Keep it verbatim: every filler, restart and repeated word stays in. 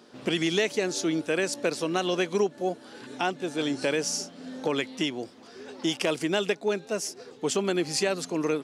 Privilegian su interés personal o de grupo antes del interés colectivo y que al final de cuentas pues son beneficiados con